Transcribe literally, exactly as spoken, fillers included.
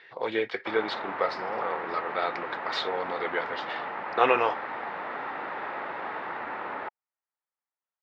Oye, te pido disculpas, ¿no? La verdad, lo que pasó no debió haber. No, no, no.